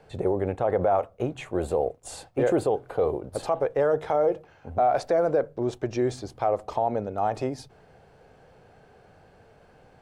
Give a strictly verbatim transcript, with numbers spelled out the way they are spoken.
Today we're going to talk about H results, H yeah. result codes. A type of error code, mm-hmm. uh, a standard that was produced as part of C O M in the nineties.